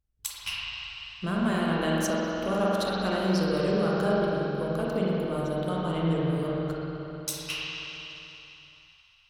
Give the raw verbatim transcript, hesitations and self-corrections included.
Maama yarandagiza kututwara kukyakaraho izooba ry'olwakabiri kwonka twine kubanza twamara emirimo y'omuka.